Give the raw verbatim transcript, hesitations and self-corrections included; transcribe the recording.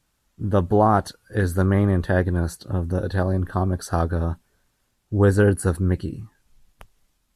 The Blot is the main antagonist of the Italian comic saga "Wizards of Mickey".